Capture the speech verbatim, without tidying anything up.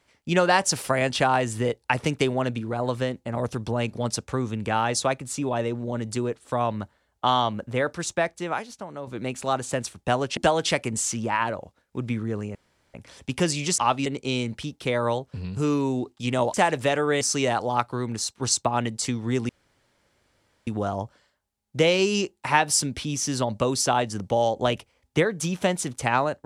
you know, that's a franchise that I think they want to be relevant, and Arthur Blank wants a proven guy, so I can see why they want to do it from um, their perspective. I just don't know if it makes a lot of sense for Belichick. Belichick in Seattle would be really interesting because you just obviously in Pete Carroll, mm-hmm. who, you know, had a veteran that locker room responded to really well. They have some pieces on both sides of the ball. Like, their defensive talent